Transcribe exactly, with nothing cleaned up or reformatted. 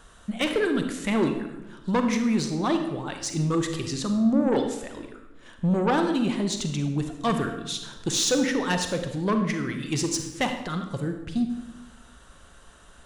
An economic failure, luxury is likewise, in most cases, a moral failure. Morality has to do with others. The social aspect of luxury is its effect on other people.